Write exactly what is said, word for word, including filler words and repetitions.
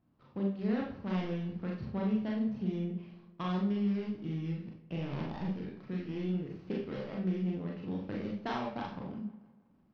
When you're planning for twenty seventeen on New Year's Eve, and as you're creating this sacred, amazing ritual for yourself at home,